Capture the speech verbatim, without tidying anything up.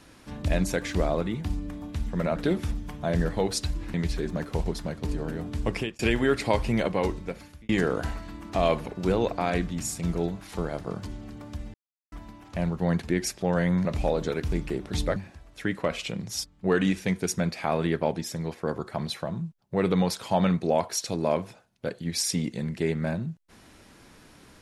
and sexuality from Adaptive. I am your host. Amy today is my co-host, Michael Diorio. Okay, today we are talking about the fear of will I be single forever? And we're going to be exploring an apologetically gay perspective. Three questions. Where do you think this mentality of I'll be single forever comes from? What are the most common blocks to love that you see in gay men?